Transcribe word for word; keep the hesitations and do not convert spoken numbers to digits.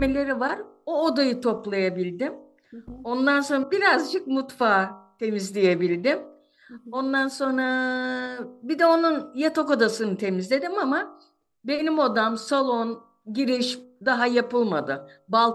var. O odayı toplayabildim. Ondan sonra birazcık mutfağı temizleyebildim. Ondan sonra bir de onun yatak odasını temizledim ama benim odam, salon, giriş daha yapılmadı. Balkon